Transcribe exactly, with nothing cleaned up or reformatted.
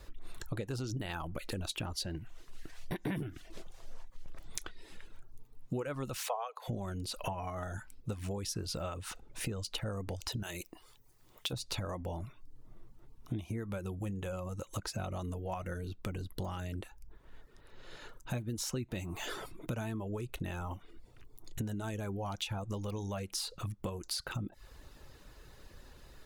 Okay, this is Now by Dennis Johnson. Whatever the foghorns are the voices of feels terrible tonight. Just terrible. And here by the window that looks out on the waters but is blind. I have been sleeping, but I am awake now. In the night I watch how the little lights of boats come